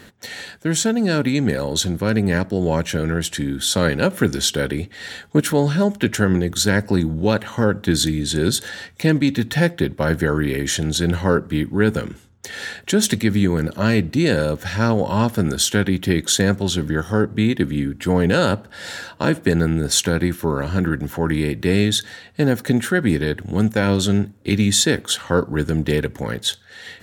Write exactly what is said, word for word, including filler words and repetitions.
They're sending out emails inviting Apple Watch owners to sign up for the study, which will help determine exactly what heart diseases can be detected by variations in heartbeat rhythm. Just to give you an idea of how often the study takes samples of your heartbeat if you join up, I've been in the study for one hundred forty-eight days and have contributed one thousand eighty-six heart rhythm data points.